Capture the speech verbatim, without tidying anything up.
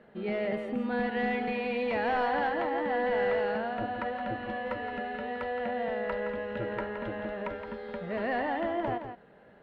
ಸ್ಮರಣೆಯ